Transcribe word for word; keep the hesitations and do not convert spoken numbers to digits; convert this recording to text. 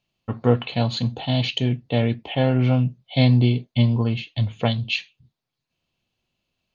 are broadcast in Pashto, Dari, Persian, Hindi, English and French.